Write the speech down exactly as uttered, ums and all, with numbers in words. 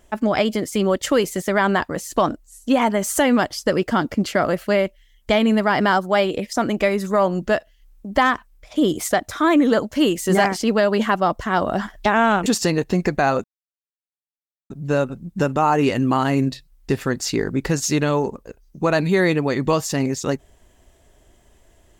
have more agency, more choices around that response. Yeah, there's so much that we can't control. If we're gaining the right amount of weight, if something goes wrong, but that piece, that tiny little piece is yeah. actually where we have our power. Yeah. Interesting to think about the the body and mind difference here, because, you know, what I'm hearing and what you're both saying is like,